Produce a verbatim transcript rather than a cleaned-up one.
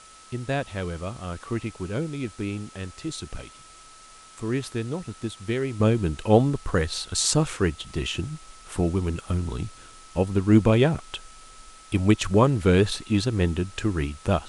In that, however, our critic would only have been anticipating. For is there not at this very moment on the press a suffrage edition, for women only, of the Rubaiyat, in which one verse is amended to read thus: